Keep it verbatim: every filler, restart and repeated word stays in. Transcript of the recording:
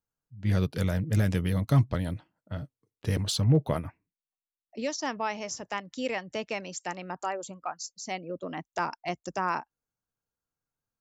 Vihatut eläin, eläinten viikon kampanjan ää, teemassa mukana? Jossain vaiheessa tämän kirjan tekemistä, niin mä tajusin myös sen jutun, että, että tämä